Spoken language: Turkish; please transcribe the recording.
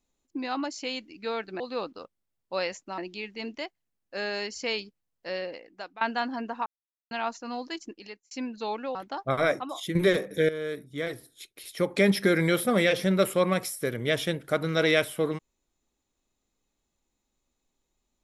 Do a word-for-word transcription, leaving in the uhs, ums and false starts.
Bilmiyor ama şey gördüm oluyordu o esnada. Hani girdiğimde e, şey e, da, benden hani daha jenerasyon olduğu için iletişim zorlu orada. Aa, Ama şimdi e, ya, çok genç görünüyorsun ama yaşını da sormak isterim. Yaşın kadınlara yaş sorulmaz.